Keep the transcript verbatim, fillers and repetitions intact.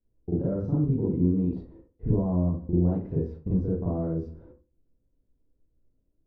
There are some people that you meet who are like this insofar as